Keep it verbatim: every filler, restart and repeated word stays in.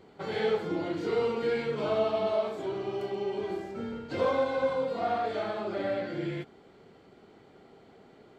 Jubilosos, louvai alegre.